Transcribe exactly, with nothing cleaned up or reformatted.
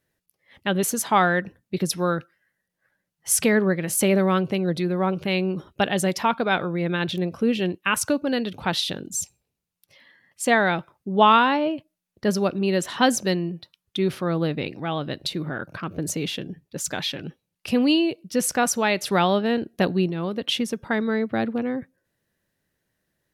Now, this is hard because we're scared we're going to say the wrong thing or do the wrong thing. But as I talk about reimagined inclusion, ask open-ended questions. Sarah, why does what Mita's husband do for a living relevant to her compensation discussion? Can we discuss why it's relevant that we know that she's a primary breadwinner?